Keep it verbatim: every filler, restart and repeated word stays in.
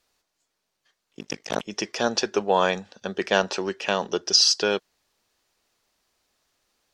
He, decant- he decanted the wine and began to recount the disturbing